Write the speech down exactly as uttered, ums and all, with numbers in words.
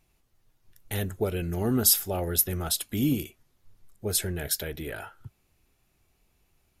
And what enormous flowers they must be, was her next idea.